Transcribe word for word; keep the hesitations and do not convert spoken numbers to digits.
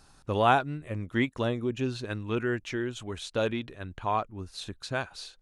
The Latin and Greek languages and literatures were studied and taught with success.